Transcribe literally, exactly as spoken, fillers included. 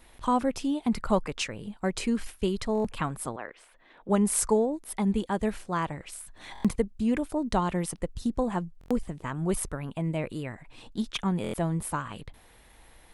Poverty and coquetry are two fatal counselors. One scolds and the other flatters, and the beautiful daughters of the people have both of them whispering in their ear, each on its own side.